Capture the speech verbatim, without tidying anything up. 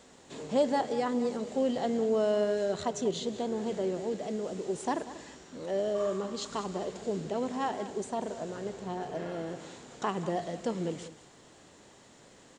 هذا يعني نقول أنه خطير جدا، وهذا يعود أنه الأسر ما فيش قاعدة تقوم بدورها، الأسر معناتها قاعدة تهمل